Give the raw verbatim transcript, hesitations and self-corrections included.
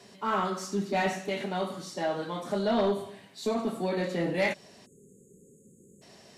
Angst doet juist het tegenovergestelde, want geloof zorgt ervoor dat je recht